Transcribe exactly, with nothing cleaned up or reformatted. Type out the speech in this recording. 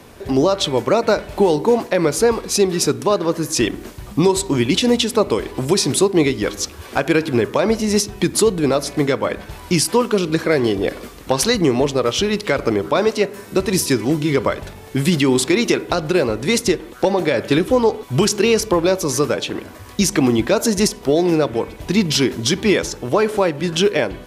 Младшего брата Qualcomm эм эс эм семьдесят два двадцать семь, но с увеличенной частотой в восемьсот мегагерц. Оперативной памяти здесь пятьсот двенадцать мегабайт и столько же для хранения. Последнюю можно расширить картами памяти до тридцати двух гигабайт. Видеоускоритель Adreno двести помогает телефону быстрее справляться с задачами. Из коммуникаций здесь полный набор: три джи, джи пи эс, Wi-Fi би джи эн,